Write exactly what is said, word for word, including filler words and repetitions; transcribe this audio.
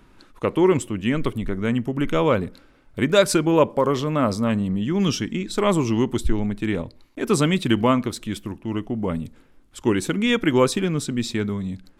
в котором студентов никогда не публиковали. Редакция была поражена знаниями юноши и сразу же выпустила материал. Это заметили банковские структуры Кубани. Вскоре Сергея пригласили на собеседование.